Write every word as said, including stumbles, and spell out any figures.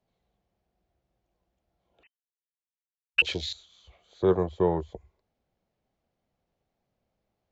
С сырным соусом.